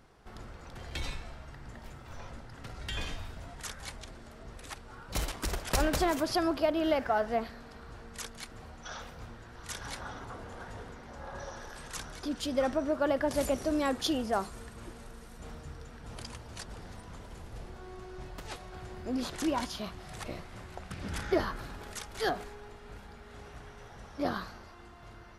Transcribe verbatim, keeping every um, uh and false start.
Ma non ce ne possiamo chiarire le cose. Ti ucciderò proprio con le cose che tu mi hai ucciso. Mi dispiace.